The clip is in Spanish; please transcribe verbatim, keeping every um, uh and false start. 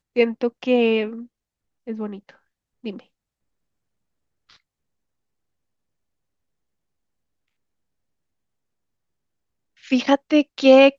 Siento que es bonito. Dime. Fíjate que